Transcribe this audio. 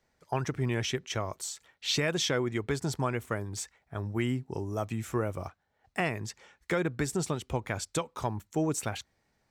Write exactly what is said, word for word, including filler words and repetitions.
Entrepreneurship Charts. Share the show with your business-minded friends, and we will love you forever. And go to businesslunchpodcast.com forward slash